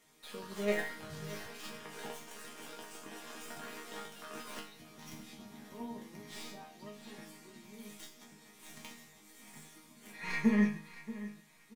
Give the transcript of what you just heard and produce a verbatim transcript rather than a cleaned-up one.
Over there. Oh,